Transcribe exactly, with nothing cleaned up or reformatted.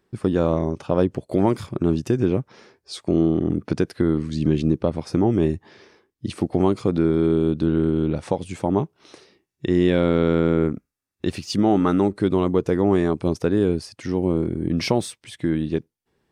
Des fois, il y a un travail pour convaincre l'invité déjà, ce qu'on peut-être que vous imaginez pas forcément, mais il faut convaincre de, de la force du format. Et euh, effectivement, maintenant que dans la boîte à gants est un peu installée, c'est toujours une chance, puisqu'il y a